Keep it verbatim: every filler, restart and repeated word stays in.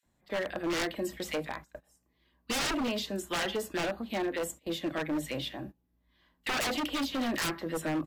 of Americans for Safe Access. We are the nation's largest medical cannabis patient organization. Through education and activism,